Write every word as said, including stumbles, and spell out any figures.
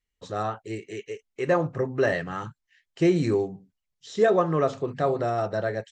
E, e- ed è un problema che io, sia quando l'ascoltavo da, da ragazzino,